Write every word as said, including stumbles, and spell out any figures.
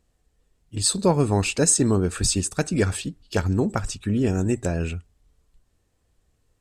Ils sont en revanche d'assez mauvais fossiles stratigraphiques car non particuliers à un étage.